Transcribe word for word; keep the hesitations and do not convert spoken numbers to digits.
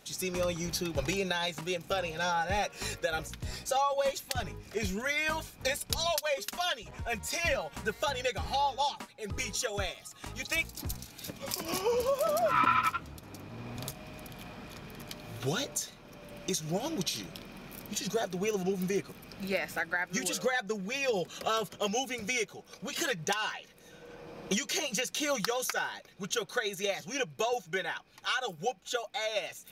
You see me on YouTube, I'm being nice and being funny and all that, that I'm, it's always funny. It's real, it's always funny until the funny nigga haul off and beat your ass. You think? What is wrong with you? You just grabbed the wheel of a moving vehicle. Yes, I grabbed the You wheel. just grabbed the wheel of a moving vehicle. We could have died. You can't just kill your side with your crazy ass. We'd have both been out. I'd have whooped your ass.